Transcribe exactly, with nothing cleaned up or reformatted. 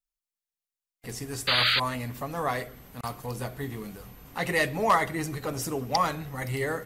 I can see the star flying in from the right, and I'll close that preview window. I could add more. I could even click on this little one right here